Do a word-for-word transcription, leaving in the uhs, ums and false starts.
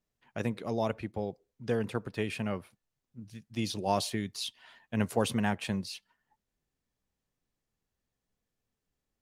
I think a lot of people, their interpretation of th- these lawsuits and enforcement actions